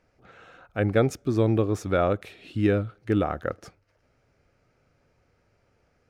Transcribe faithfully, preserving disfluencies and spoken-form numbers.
ein ganz besonderes Werk hier gelagert.